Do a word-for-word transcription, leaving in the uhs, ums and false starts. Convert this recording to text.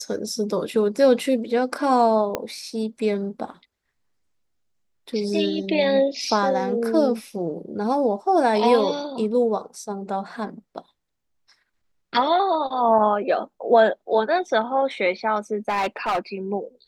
城市都有去，我只有去比较靠西边吧，就是西边是法兰克福，然后我后来也有一哦路往上到汉堡。哦，有我我那时候学校是在靠近慕尼